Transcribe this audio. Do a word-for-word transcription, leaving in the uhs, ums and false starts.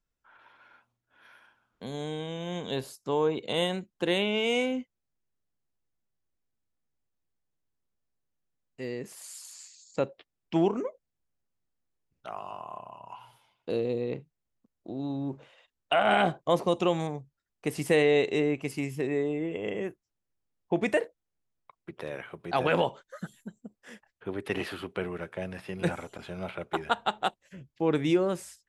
Mm, estoy entre... eh, Saturno. No. Eh, uh, ah, vamos con otro. mm, Que si se... eh, que si se... Júpiter. Júpiter, A Júpiter. huevo. Júpiter y sus super huracanes tienen la rotación más rápida. Por Dios.